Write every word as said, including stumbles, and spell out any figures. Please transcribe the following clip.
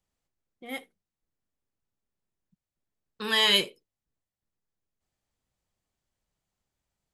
É, é,